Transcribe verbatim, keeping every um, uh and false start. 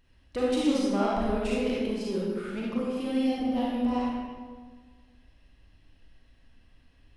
Don't you just love poetry that gives you a crinkly feeling up and down your back?